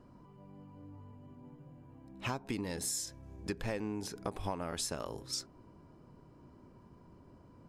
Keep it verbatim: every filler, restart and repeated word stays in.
Happiness depends upon ourselves.